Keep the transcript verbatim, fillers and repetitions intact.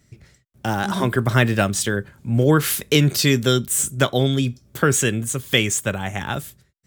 uh, mm-hmm. hunker behind a dumpster, morph into the the only person's face that I have.